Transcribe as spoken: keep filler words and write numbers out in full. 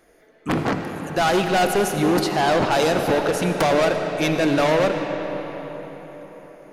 The eyeglasses used have higher focusing power in the lower